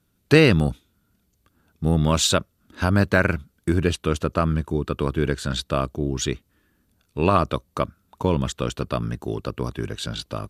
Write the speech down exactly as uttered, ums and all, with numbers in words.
Teemu, muun muassa Hämetär yhdestoista tammikuuta tuhatyhdeksänsataakuusi, Laatokka kolmastoista tammikuuta tuhatyhdeksänsataakuusi.